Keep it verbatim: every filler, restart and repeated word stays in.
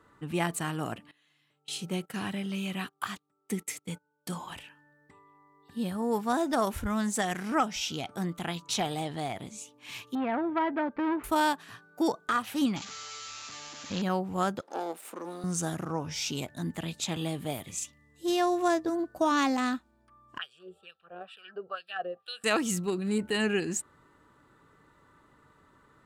în viața lor și de care le era atât de dor. Eu văd o frunză roșie între cele verzi. Eu văd o tufă cu afine. Eu văd o frunză roșie între cele verzi. Eu văd un koala, a zis iepurașul, după care toți au izbucnit în râs.